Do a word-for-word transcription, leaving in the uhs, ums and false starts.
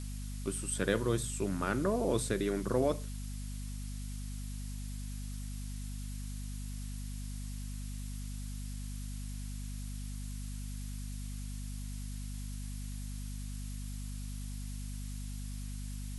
Pues su cerebro es humano o sería un robot.